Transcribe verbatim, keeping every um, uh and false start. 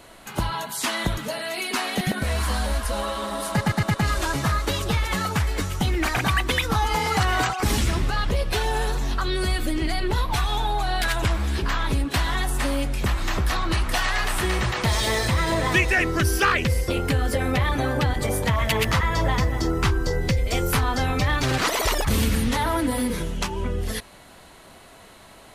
D J Precise! It goes around the world just la la la la. It's all around the world. Now and then.